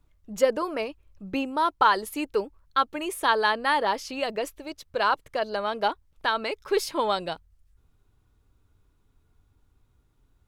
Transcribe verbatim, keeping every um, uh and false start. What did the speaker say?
ਜਦੋਂ ਮੈਂ ਬੀਮਾ ਪਾਲਿਸੀ ਤੋਂ ਆਪਣੀ ਸਾਲਾਨਾ ਰਾਸ਼ੀ ਅਗਸਤ ਵਿੱਚ ਪ੍ਰਾਪਤ ਕਰ ਲਵਾਂਗਾ ਤਾਂ ਮੈਂ ਖੁਸ਼ ਹੋਵਾਂਗਾ।